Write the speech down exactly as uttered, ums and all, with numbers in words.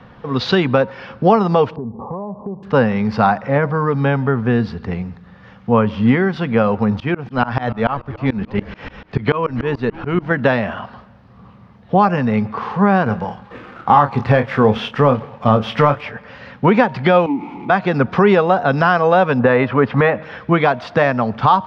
able to see, but one of the most impressive things I ever remember visiting was years ago when Judith and I had the opportunity to go and visit Hoover Dam. What an incredible architectural stru- uh, structure. We got to go back in the pre nine eleven days, which meant we got to stand on top